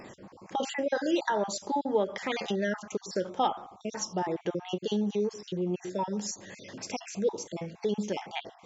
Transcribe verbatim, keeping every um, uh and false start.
Fortunately, our school were kind enough to support us by donating used uniforms, textbooks, and things like that.